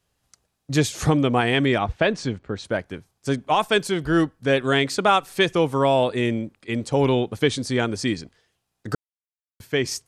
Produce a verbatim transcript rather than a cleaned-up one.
just from the Miami offensive perspective. It's an offensive group that ranks about fifth overall in, in total efficiency on the season. The faced